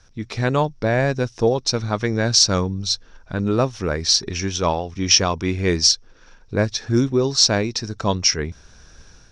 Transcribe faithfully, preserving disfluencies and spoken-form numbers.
You cannot bear the thoughts of having their Solmes, and Lovelace is resolved you shall be his, let who will say to the contrary.